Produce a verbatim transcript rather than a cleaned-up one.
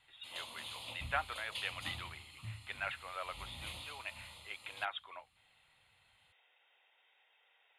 Sì, ho questo. Intanto noi abbiamo dei doveri che nascono dalla Costituzione e che nascono